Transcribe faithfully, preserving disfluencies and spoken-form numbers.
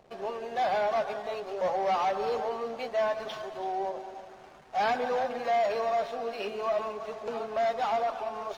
النهار بالليل وهو عليم بذات الصدور. آمنوا بالله ورسوله وأنفقوا مما جعلكم